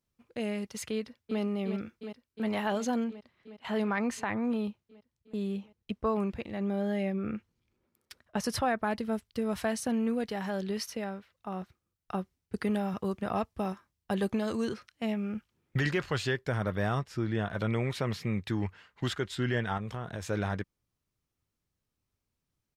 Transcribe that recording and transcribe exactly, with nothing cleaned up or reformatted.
øh, det skete. Men, øh, men jeg havde sådan, jeg havde jo mange sange i, i, i bogen på en eller anden måde. Øh, og så tror jeg bare, det var, det var først sådan nu, at jeg havde lyst til at, at, at begynde at åbne op og, og lukke noget ud. Øh, Hvilke projekter har der været tidligere? Er der nogen, som sådan, du husker tydeligere end andre? Altså, eller har det